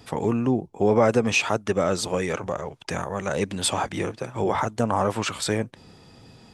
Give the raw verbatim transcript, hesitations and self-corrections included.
فاقول له هو بقى ده مش حد بقى صغير بقى وبتاع ولا ابن صاحبي ولا بتاع، هو حد انا اعرفه شخصيا.